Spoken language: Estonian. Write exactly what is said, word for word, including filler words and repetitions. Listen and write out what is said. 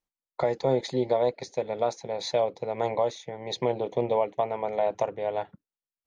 Ka ei tohiks liiga väikestele lastele seotada mänguasju, mis mõeldud tunduvalt vanemale tarbijale.